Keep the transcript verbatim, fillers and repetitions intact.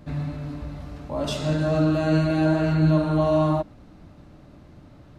وأشهد أن لا إله إلا الله